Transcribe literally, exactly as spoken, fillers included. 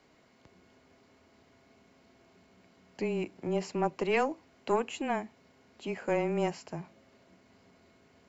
ты не смотрел точно тихое место